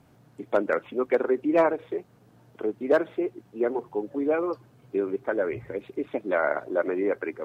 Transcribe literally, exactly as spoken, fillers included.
espantar, sino que retirarse, retirarse, digamos, con cuidado de donde está la abeja. Es, esa es la, la medida precautoria.